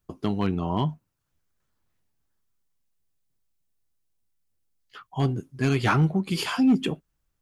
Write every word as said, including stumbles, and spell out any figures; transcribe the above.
어떤 걸 넣어? 어, 내가 양고기 향이 좀